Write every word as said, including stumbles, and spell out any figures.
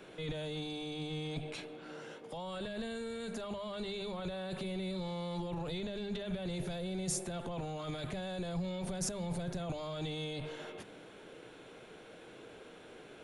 إليك قال لن تراني ولكن انظر إلى الجبل فإن استقر مكانه فسوف تراني